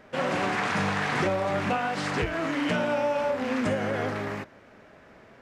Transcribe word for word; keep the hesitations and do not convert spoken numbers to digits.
You're much too young.